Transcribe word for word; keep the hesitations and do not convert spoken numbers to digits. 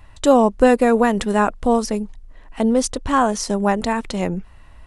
door Burgo went without pausing, and Mister Palliser went after him.